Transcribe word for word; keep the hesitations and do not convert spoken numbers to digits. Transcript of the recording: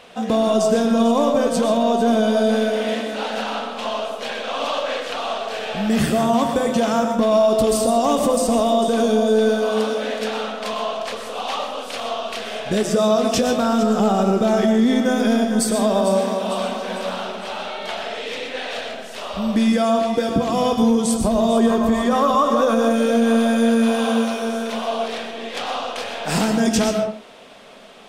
باز دلا به جاده میخوام بگم با تو صاف و ساده بذار که من اربعین امسال بیام به پابوس پای پیاده همه کم